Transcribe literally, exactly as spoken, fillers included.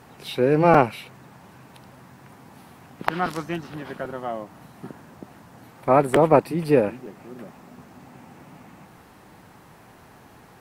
Trzymasz. Trzymasz, bo zdjęcie się nie wykadrowało. Patrz, zobacz, idzie. Idzie, kurde.